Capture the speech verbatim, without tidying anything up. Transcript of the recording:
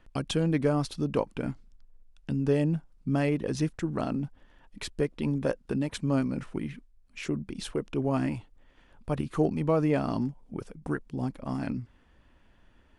I turned aghast to the doctor, and then made as if to run, expecting that the next moment we should be swept away. But he caught me by the arm with a grip like iron.